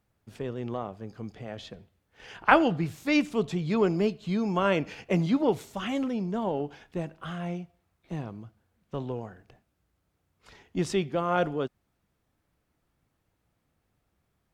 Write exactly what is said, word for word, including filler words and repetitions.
unfailing love and compassion. I will be faithful to you and make you mine, and you will finally know that I am the Lord. You see, God was